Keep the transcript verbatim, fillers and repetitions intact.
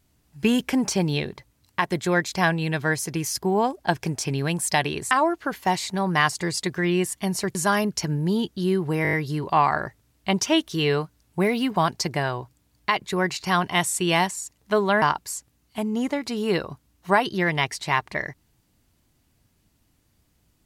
Be continued at the Georgetown University School of Continuing Studies. Our professional master's degrees are designed to meet you where you are and take you where you want to go. At Georgetown S C S, the learn stops, and neither do you. Write your next chapter.